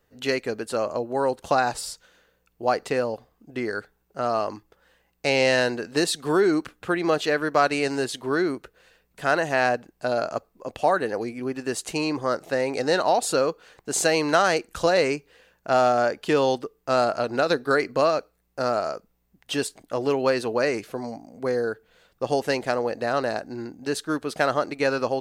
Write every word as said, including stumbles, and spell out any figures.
Jacob. It's a, a world-class whitetail deer. Um, and this group, pretty much everybody in this group kind of had uh, a, a part in it. We we did this team hunt thing. And then also, the same night, Clay uh, killed uh, another great buck uh, just a little ways away from where the whole thing kind of went down at. And this group was kind of hunting together the whole